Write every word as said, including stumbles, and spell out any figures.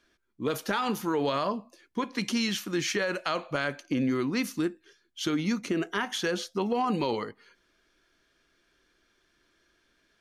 Left town for a while, put the keys for the shed out back in your leaflet so you can access the lawnmower.